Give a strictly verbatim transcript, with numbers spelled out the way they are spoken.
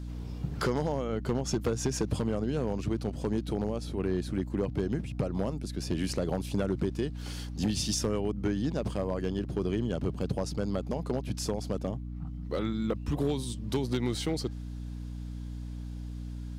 Comment euh, comment s'est passée cette première nuit avant de jouer ton premier tournoi sous les, sous les couleurs P M U, puis pas le moindre, parce que c'est juste la grande finale E P T, dix mille six cents euros de buy-in après avoir gagné le Pro Dream il y a à peu près trois semaines maintenant. Comment tu te sens ce matin ? Bah, la plus grosse dose d'émotion, c'est